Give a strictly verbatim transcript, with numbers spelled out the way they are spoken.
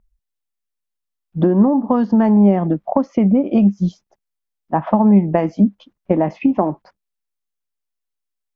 De nombreuses manières de procéder existent. La formule basique est la suivante.